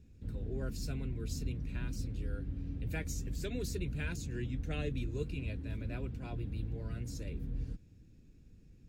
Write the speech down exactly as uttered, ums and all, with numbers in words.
or if someone were sitting passenger. In fact, if someone was sitting passenger, you'd probably be looking at them, and that would probably be more unsafe.